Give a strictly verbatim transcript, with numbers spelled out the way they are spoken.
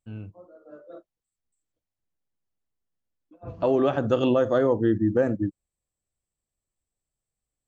مم. اول واحد داخل لايف، ايوه بي- بيبان بي-